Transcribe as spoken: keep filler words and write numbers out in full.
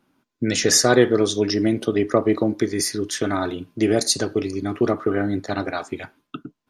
Necessarie per lo svolgimento dei propri compiti istituzionali, diversi da quelli di natura propriamente anagrafica.